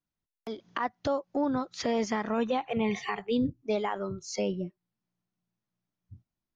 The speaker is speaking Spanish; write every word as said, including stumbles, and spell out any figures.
El acto uno se desarrolla en el jardín de la doncella.